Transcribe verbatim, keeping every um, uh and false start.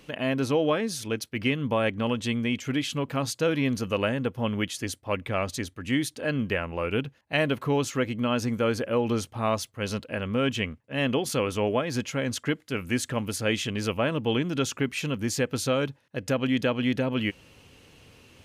And as always, let's begin by acknowledging the traditional custodians of the land upon which this podcast is produced and downloaded, and of course recognising those elders past, present and emerging. And also, as always, a transcript of this conversation is available in the description of this episode at w w w